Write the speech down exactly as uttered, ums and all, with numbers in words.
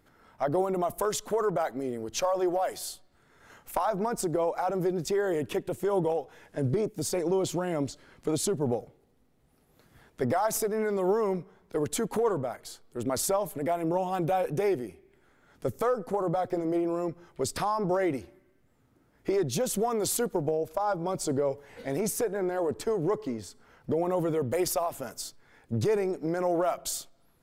I go into my first quarterback meeting with Charlie Weiss. Five months ago, Adam Vinatieri had kicked a field goal and beat the Saint Louis Rams for the Super Bowl. The guy sitting in the room, there were two quarterbacks. There was myself and a guy named Rohan Davey. The third quarterback in the meeting room was Tom Brady. He had just won the Super Bowl five months ago, and he's sitting in there with two rookies going over their base offense, getting mental reps.